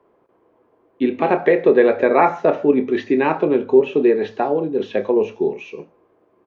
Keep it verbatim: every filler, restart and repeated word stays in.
Il parapetto della terrazza fu ripristinato nel corso dei restauri del secolo scorso.